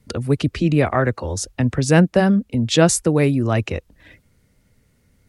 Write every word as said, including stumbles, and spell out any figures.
of Wikipedia articles and present them in just the way you like it.